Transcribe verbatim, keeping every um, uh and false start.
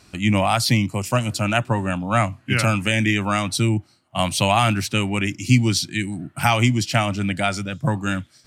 You know, I seen Coach Franklin turn that program around. He yeah. turned Vandy around too. Um, so I understood what he, he was, it, how he was challenging the guys at that program